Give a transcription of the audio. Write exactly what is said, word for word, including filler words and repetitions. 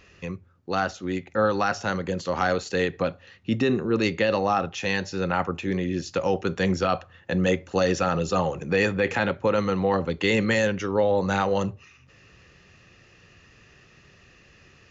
last week or last time against Ohio State, but he didn't really get a lot of chances and opportunities to open things up and make plays on his own. They they kind of put him in more of a game manager role in that one.